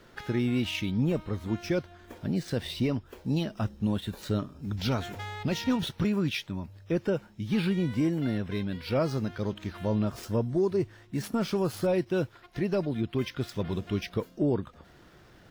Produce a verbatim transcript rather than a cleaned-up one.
некоторые вещи не прозвучат, они совсем не относятся к джазу. Начнем с привычного. Это еженедельное время джаза на коротких волнах свободы и с нашего сайта дабл ю дабл ю дабл ю точка свобода точка орг.